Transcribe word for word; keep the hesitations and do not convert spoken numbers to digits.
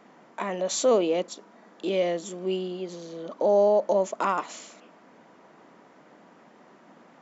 and the Soviet is with all of us.